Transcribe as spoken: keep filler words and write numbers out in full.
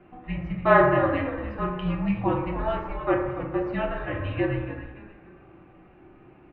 principal del televisor Kiwi continúa sin participación en la Liga de Yu-Gi-Oh!